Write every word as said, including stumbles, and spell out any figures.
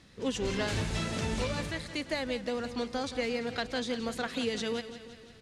أجور. وفي اختتام الدورة ثمانية عشر لأيام قرطاج المسرحية جوائز